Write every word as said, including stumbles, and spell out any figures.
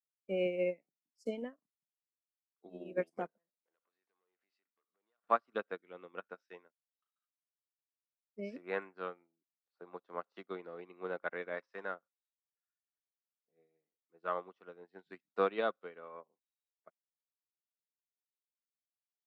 Eh, Senna y Uh, me la Verstappen. me la pusiste muy difícil, por venía fácil hasta que lo nombraste a Senna. Si Sí, bien yo soy mucho más chico y no vi ninguna carrera de Senna, eh, me llama mucho la atención su historia, pero